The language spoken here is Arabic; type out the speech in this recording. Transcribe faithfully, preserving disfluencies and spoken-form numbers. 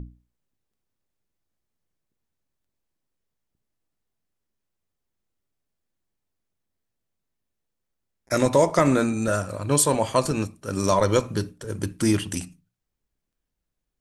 انا اتوقع ان إن هنوصل لمرحله ان العربيات بت... بتطير دي.